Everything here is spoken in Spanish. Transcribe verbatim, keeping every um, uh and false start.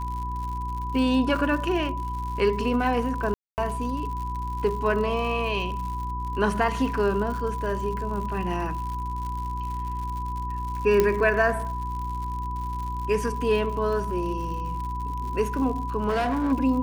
Sí, yo creo que el clima a veces cuando está así te pone nostálgico, ¿no? Justo así como para que recuerdas esos tiempos de... Es como, como dar un brinco